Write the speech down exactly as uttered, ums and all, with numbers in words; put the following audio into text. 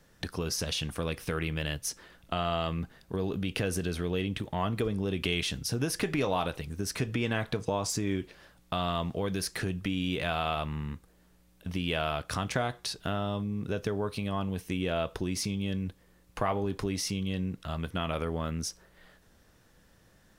to close session for like thirty minutes um, because it is relating to ongoing litigation. So this could be a lot of things. This could be an active lawsuit, um, or this could be um, the uh, contract um, that they're working on with the uh, police union, probably police union, um, if not other ones.